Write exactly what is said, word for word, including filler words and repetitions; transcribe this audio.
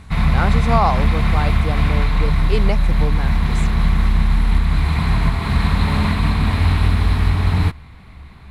Not at all, replied the unknown with ineffable majesty.